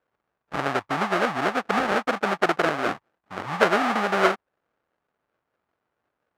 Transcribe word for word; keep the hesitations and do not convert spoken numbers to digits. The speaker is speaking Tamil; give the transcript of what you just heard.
அவங்க துணிகளை இலவசமா விளம்பரம் பண்ணி கொடுக்குறாங்க. நம்பவே முடியலையே.